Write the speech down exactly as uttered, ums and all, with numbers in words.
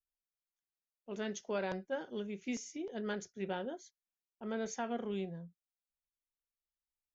Als anys quaranta, l'edifici, en mans privades, amenaçava ruïna.